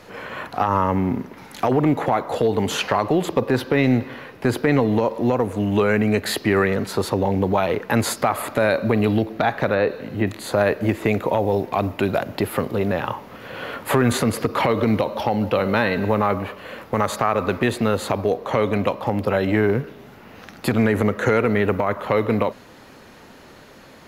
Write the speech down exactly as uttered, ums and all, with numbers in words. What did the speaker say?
Um, I wouldn't quite call them struggles, but there's been there's been a lot, lot of learning experiences along the way, and stuff that when you look back at it, you'd say, you think, oh, well, I'd do that differently now. For instance, the Kogan dot com domain, when I, when I started the business, I bought Kogan dot com dot A U. Didn't even occur to me to buy Kogan dot com.